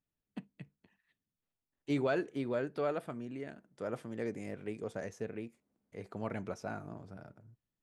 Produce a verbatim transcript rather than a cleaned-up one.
Igual, igual toda la familia, toda la familia que tiene Rick, o sea, ese Rick es como reemplazada, ¿no? O sea,